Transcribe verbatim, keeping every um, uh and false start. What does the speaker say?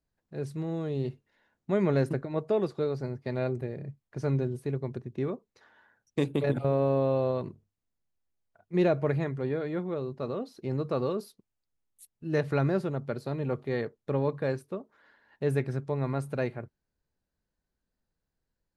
Es muy, muy molesta, como todos los juegos en general de, que son del estilo competitivo. Pero, mira, por ejemplo, yo, yo juego a Dota dos y en Dota dos le flameas a una persona y lo que provoca esto es de que se ponga más tryhard.